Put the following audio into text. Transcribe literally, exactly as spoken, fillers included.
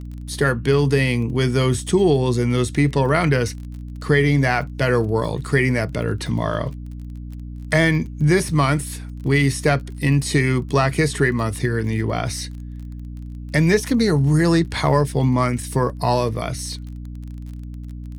start building with those tools and those people around us, creating that better world, creating that better tomorrow. And this month, we step into Black History Month here in the U S. And this can be a really powerful month for all of us.